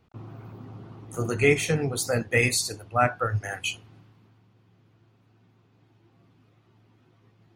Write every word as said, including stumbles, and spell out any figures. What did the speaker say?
The legation was then based in the Blackburn Mansion.